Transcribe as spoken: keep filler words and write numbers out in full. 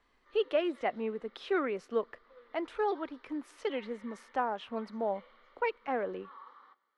He gazed at me with a curious look, and twirled what he considered his moustache once more, quite airily.